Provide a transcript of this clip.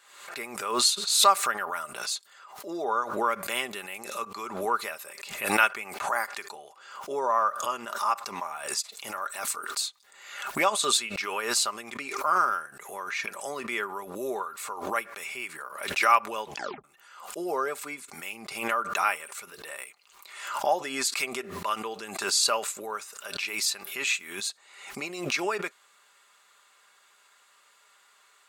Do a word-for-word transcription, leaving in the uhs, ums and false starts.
those suffering around us, or we're abandoning a good work ethic and not being practical, or are unoptimized in our efforts. We also see joy as something to be earned, or should only be a reward for right behavior, a job well done, or if we've maintained our diet for the day. All these can get bundled into self-worth adjacent issues, meaning joy becomes